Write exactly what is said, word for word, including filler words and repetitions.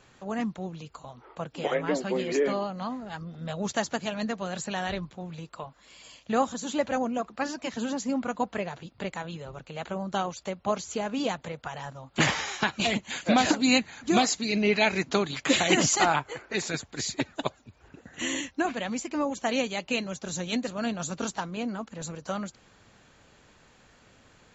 Buena en público, porque bueno, además, oye, esto, ¿no? Me gusta especialmente podérsela dar en público. Luego Jesús le preguntó, lo que pasa es que Jesús ha sido un poco precavido, porque le ha preguntado a usted por si había preparado. más bien, Yo... más bien era retórica esa, esa expresión. No, pero a mí sí que me gustaría, ya que nuestros oyentes, bueno, y nosotros también, ¿no? Pero sobre todo nuestros